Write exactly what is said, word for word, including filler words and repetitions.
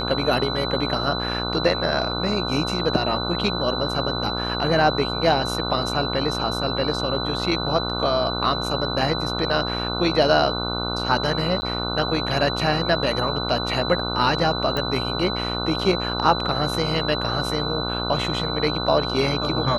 कभी गाड़ी में कभी कहाँ। तो देन मैं यही चीज़ बता रहा हूँ आपको कि एक नॉर्मल सा बंदा, अगर आप देखेंगे आज से पाँच साल पहले सात साल पहले सौरभ जोशी एक बहुत आम सा बंदा है जिसपे ना कोई ज़्यादा साधन है, ना कोई घर अच्छा है, ना बैकग्राउंड उतना अच्छा है। बट आज आप अगर देखेंगे, देखिए आप कहाँ से हैं, मैं कहाँ से हूँ, और सोशल मीडिया की पावर ये है कि वो हाँ